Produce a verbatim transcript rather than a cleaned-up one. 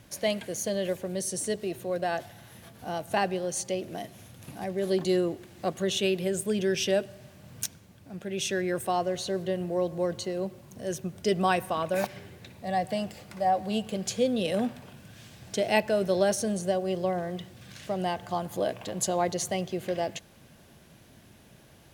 Thank the senator from Mississippi for that uh, fabulous statement. I really do appreciate his leadership. I'm pretty sure your father served in World War Two, as did my father. And I think that we continue to echo the lessons that we learned from that conflict. And so I just thank you for that.